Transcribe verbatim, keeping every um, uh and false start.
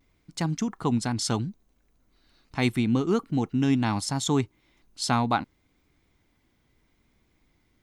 chăm chút không gian sống. Thay vì mơ ước một nơi nào xa xôi, sao bạn